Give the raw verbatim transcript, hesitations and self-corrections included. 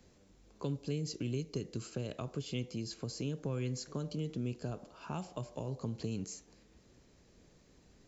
Complaints related to fair opportunities for Singaporeans continue to make up half of all complaints.